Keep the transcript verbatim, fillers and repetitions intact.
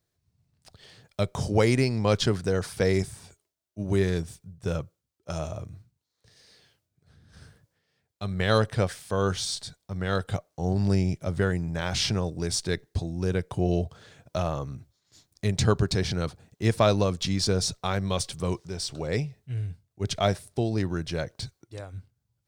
equating much of their faith with the um, America first, America only, a very nationalistic, political um, interpretation of, if I love Jesus, I must vote this way, mm. which I fully reject. Yeah.